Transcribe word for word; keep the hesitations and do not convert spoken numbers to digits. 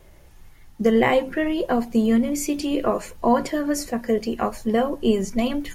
The library of the University of Ottawa's Faculty of Law is named